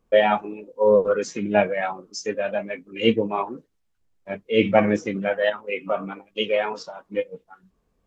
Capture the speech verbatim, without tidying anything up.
गया हूँ और शिमला गया हूँ, उससे ज्यादा मैं नहीं घुमा हूँ। एक बार मैं शिमला गया हूँ, एक बार मनाली गया हूँ, साथ में रोहतांग।